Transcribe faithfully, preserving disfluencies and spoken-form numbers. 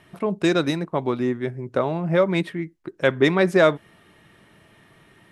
fronteira ali, né, com a Bolívia. Então, realmente é bem mais viável